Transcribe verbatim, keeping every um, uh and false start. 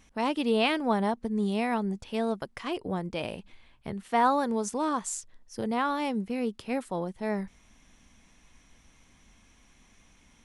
Raggedy Ann went up in the air on the tail of a kite one day and fell and was lost, so now I am very careful with her.